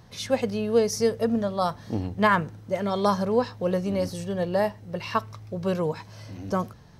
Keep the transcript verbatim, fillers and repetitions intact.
كش واحد يصير ابن الله. مم. نعم، لأن الله روح والذين يسجدون الله بالحق وبالروح. دونك